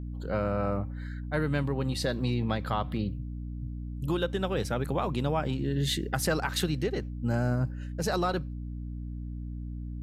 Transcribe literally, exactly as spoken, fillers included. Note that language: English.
Uh, I remember when you sent me my copy, gulat din ako eh. Sabi ko, wow, ginawa. Accel actually did it. Na, kasi a lot of